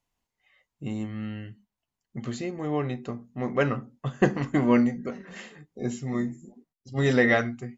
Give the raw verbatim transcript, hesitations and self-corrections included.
Y mm, pues sí, muy bonito. Muy bueno, muy bonito. Es muy, es muy elegante.